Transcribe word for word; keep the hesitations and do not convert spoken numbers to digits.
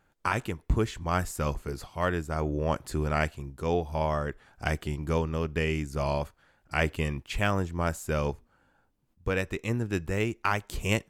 I can push myself as hard as I want to, and I can go hard. I can go no days off. I can challenge myself. But at the end of the day, I can't